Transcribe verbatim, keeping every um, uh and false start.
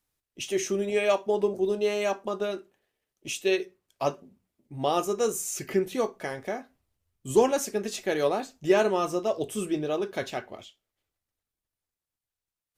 İşte şunu niye yapmadın, bunu niye yapmadın? İşte mağazada sıkıntı yok kanka. Zorla sıkıntı çıkarıyorlar. Diğer mağazada otuz bin liralık kaçak var.